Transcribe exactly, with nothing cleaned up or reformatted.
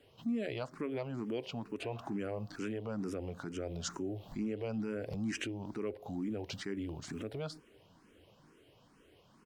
Nie, ja w programie wyborczym od początku miałem, że nie będę zamykać żadnych szkół i nie będę niszczył dorobku i nauczycieli, i uczniów. Natomiast